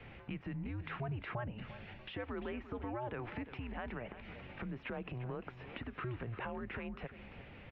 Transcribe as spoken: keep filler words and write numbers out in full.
It's a new twenty twenty Chevrolet Silverado fifteen hundred. From the striking looks to the proven powertrain tech.